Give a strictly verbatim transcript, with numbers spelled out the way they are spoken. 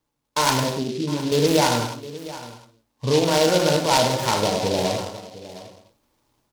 อ่านหนังสือพิมพ์หรือยังรู้ไหมเรื่องนั้นกลายเป็นข่าวใหญ่ไปแล้ว